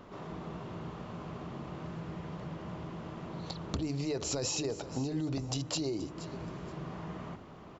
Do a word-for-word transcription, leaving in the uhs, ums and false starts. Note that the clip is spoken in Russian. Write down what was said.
привет сосед не любит детей